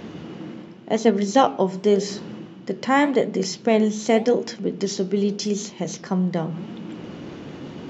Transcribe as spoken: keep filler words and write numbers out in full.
As a result of this, the time that they spend saddled with disabilities has come down.